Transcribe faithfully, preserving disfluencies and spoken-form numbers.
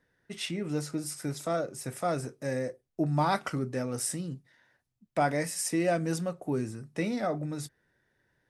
objetivos, as coisas que você fa você faz, é, o macro dela, assim, parece ser a mesma coisa. Tem algumas.